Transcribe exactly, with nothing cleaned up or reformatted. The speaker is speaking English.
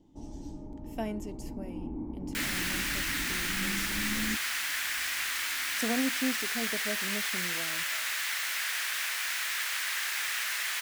finds its way into our mental experience. So when we choose to take that recognition we want,